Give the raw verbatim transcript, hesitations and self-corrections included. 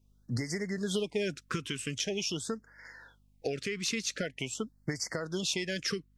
Geceni gündüzüne katıyorsun, çalışıyorsun, ortaya bir şey çıkartıyorsun ve çıkardığın şeyden çok